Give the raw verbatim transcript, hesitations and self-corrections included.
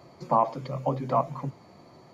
behaftete Audiodaten kommen.